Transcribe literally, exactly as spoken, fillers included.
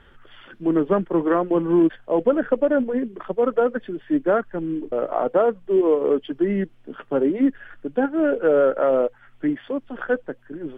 منظم پروګرام ولرو. او بل خبره مې خبره دا ده چې سیګار کوم عادت چې دی خبري دغه پیسو څخه تقریبا